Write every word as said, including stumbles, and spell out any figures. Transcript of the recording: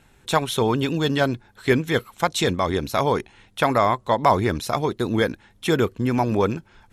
Trong số những nguyên nhân khiến việc phát triển bảo hiểm xã hội, trong đó có bảo hiểm xã hội tự nguyện chưa được như mong muốn,